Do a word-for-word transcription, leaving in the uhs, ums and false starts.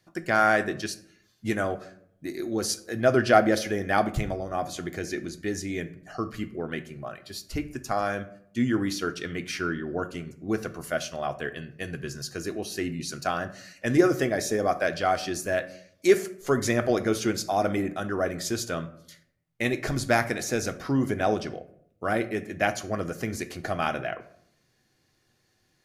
the guy that just, you know, it was another job yesterday and now became a loan officer because it was busy and heard people were making money. Just take the time, do your research, and make sure you're working with a professional out there in, in the business, because it will save you some time. And the other thing I say about that, Josh, is that if, for example, it goes to an automated underwriting system and it comes back and it says approve ineligible, right? It, that's one of the things that can come out of that.